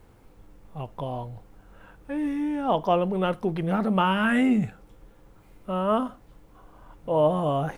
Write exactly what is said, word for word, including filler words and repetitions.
ออกกองเฮ้ยออกกองแล้วมึงนัดกูกินข้าวทำไมอ๋อโอ้ย